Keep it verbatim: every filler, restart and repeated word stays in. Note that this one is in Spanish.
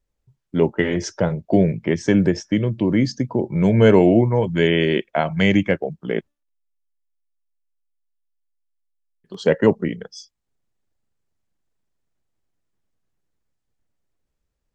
lo que es Cancún, que es el destino turístico número uno de América completa. O sea, ¿qué opinas?